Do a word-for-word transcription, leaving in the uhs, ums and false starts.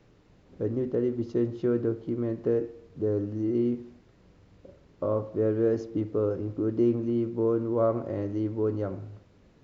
a new television show documented the live of various people including Lee Boon Wang and Lee Boon Yang